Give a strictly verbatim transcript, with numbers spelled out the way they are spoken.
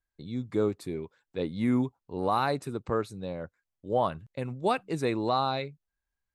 you go to that you lie to the person there? One, and what is a lie